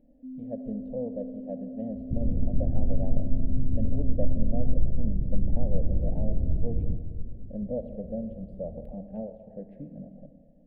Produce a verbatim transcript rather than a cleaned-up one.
He had been told that he had advanced money on behalf of Alice, in order that he might obtain some power over Alice's fortune, and thus revenge himself upon Alice for her treatment of him.